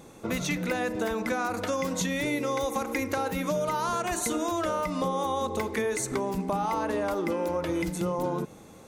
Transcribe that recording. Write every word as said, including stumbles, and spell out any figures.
Bicicletta è un cartoncino, far finta di volare su una moto che scompare all'orizzonte.